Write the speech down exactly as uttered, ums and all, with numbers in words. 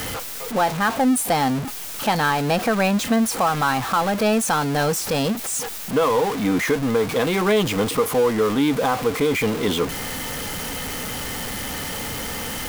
What happens then? Can I make arrangements for my holidays on those dates? No, you shouldn't make any arrangements before your leave application is approved.